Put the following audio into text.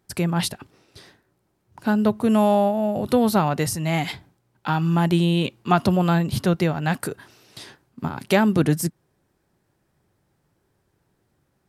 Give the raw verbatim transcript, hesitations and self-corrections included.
つけました。監督のお父さんはですね、あんまりまともな人ではなく、まあ、ギャンブル好き